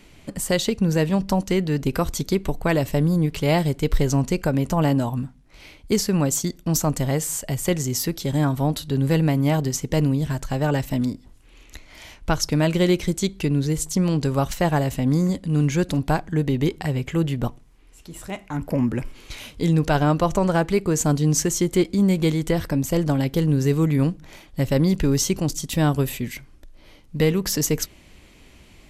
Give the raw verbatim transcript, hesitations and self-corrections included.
Sachez que nous avions tenté de décortiquer pourquoi la famille nucléaire était présentée comme étant la norme. Et ce mois-ci, on s'intéresse à celles et ceux qui réinventent de nouvelles manières de s'épanouir à travers la famille. Parce que malgré les critiques que nous estimons devoir faire à la famille, nous ne jetons pas le bébé avec l'eau du bain. Ce qui serait un comble. Il nous paraît important de rappeler qu'au sein d'une société inégalitaire comme celle dans laquelle nous évoluons, la famille peut aussi constituer un refuge. Bell Hooks s'exprime.